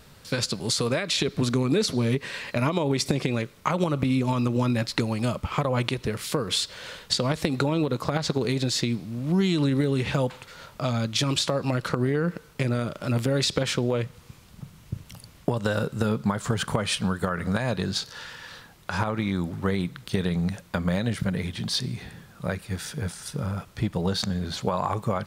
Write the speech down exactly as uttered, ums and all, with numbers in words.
festival. So that ship was going this way, and I'm always thinking, like, I want to be on the one that's going up. How do I get there first? So I think going with a classical agency really, really helped uh, jumpstart my career in a, in a very special way. Well, the, the, my first question regarding that is, how do you rate getting a management agency? Like, if, if uh, people listening is, well, I'll go out